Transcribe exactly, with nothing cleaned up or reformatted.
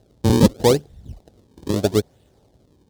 in the point in the